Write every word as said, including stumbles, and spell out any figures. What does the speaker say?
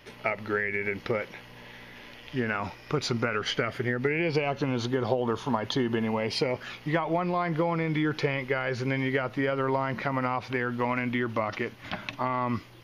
upgraded and put, you know, put some better stuff in here. But it is acting as a good holder for my tube anyway. So you got one line going into your tank, guys, and then you got the other line coming off there going into your bucket. Um,